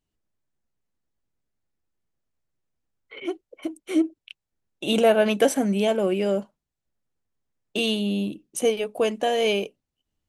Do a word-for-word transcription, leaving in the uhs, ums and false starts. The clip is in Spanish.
Y la ranita sandía lo vio y se dio cuenta de